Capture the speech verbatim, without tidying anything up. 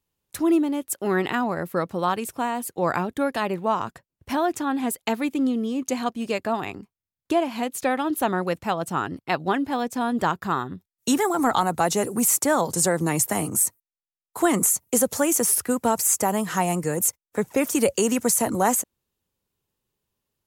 twenty minutes or an hour for a Pilates class or outdoor guided walk, Peloton has everything you need to help you get going. Get a head start on summer with Peloton at one peloton dot com. Even when we're on a budget, we still deserve nice things. Quince is a place to scoop up stunning high-end goods for fifty to eighty percent less.